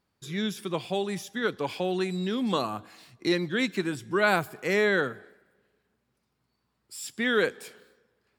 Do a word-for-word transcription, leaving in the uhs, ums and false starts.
is used for the Holy Spirit, the holy pneuma. In Greek, it is breath, air, spirit.